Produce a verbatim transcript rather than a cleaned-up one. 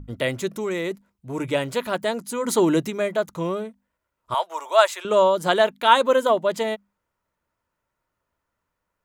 जाण्ट्यांचे तुळेंत भुरग्यांच्या खात्यांक चड सवलती मेळटात खंय? हांव भुरगो आशिल्लों जाल्यार काय बरें जावपाचें.